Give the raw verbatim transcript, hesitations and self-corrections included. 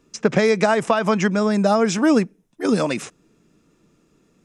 to pay a guy five hundred million dollars, really, really only